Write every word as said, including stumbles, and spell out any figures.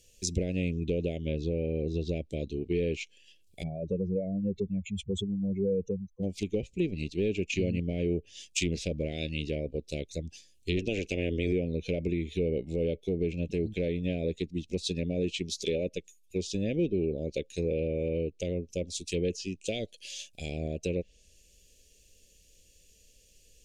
zbrane im dodáme zo, zo západu, vieš. A teraz reálne to nejakým spôsobom môže ten konflikt ovplyvniť, vieš, že či oni majú čím sa brániť, alebo tak. Tam je jedno, že tam je milión chrabrých vojakov, vieš, na tej Ukrajine, ale keď by proste nemali čím strieľať, tak proste nebudú. No, tak tam, tam sú tie veci tak. A teraz